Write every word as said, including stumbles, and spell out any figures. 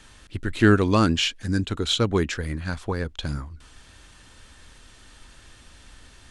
He procured a lunch and then took a subway train halfway uptown.